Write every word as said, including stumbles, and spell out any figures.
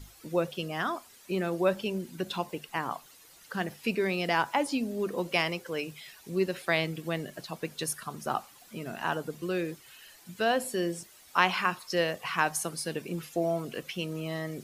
working out, you know, working the topic out, kind of figuring it out as you would organically with a friend when a topic just comes up, you know, out of the blue, versus I have to have some sort of informed opinion